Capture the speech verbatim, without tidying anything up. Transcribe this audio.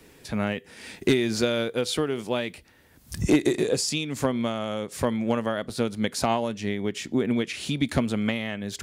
tonight is a, a sort of like a scene from uh, from one of our episodes, Mixology, which in which he becomes a man is